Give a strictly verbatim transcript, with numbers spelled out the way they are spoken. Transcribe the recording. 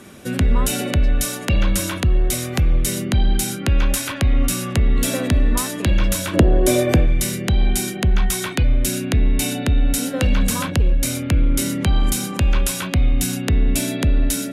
Market. E-learning market. E-learning market.